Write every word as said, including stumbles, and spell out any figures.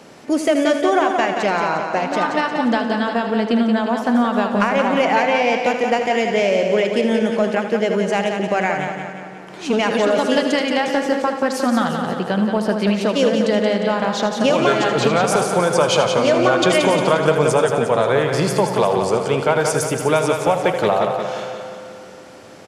Cu semnătura pe acea... Pe acea. Nu avea cum, dacă nu avea buletinul dumneavoastră, nu avea cum. Are, bule, are toate datele de buletin în contractul de vânzare-cumpărare. Și mi-a folosit... Că plângerile astea se fac personal, adică nu poți să trimiți o plângere doar așa și așa. Dumneavoastră să spuneți așa, că în acest contract de vânzare-cumpărare există o clauză prin care se stipulează foarte clar